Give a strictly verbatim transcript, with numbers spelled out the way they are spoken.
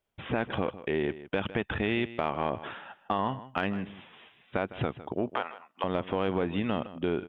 massacre est perpétré par un Einsatzgruppe dans la forêt voisine de